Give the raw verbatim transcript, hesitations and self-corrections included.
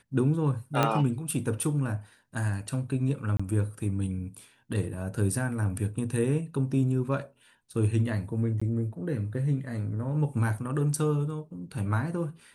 Đúng rồi, đấy thì Ờ, mình cũng chỉ tập trung là à trong kinh nghiệm làm việc thì mình để là thời gian làm việc như thế, công ty như vậy. Rồi hình ảnh của mình thì mình cũng để một cái hình ảnh nó mộc mạc, nó đơn sơ, nó cũng thoải mái thôi.